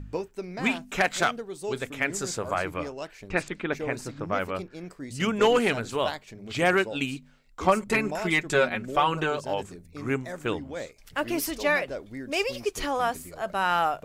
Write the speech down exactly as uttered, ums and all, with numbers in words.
Both the math we catch up with the cancer survivor, testicular cancer survivor. You know him as well, Jared Lee, content creator and founder of Grim Films. Okay, so Jared, maybe you could tell us about